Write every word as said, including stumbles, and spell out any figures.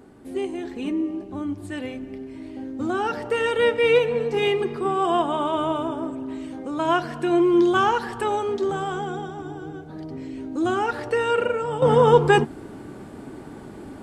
Hin und zurück lacht der Wind in Chor, lacht und lacht und lacht, lacht der Robert.